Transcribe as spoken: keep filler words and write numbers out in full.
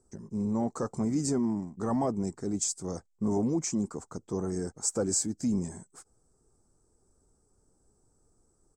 Но, как мы видим, громадное количество новомучеников, которые стали святыми в